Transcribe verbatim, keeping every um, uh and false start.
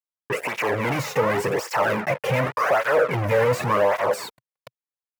featuring mini stories of his time at Camp Crowder in various morales.